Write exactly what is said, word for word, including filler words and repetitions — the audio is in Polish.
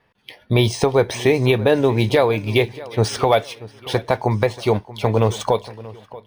Miejscowe psy nie będą wiedziały, gdzie się schować przed taką bestią, ciągnął Scott.